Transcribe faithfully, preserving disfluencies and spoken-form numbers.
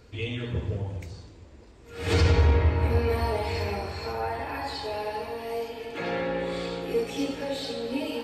Begin your performance. No matter how hard I try, you keep pushing me.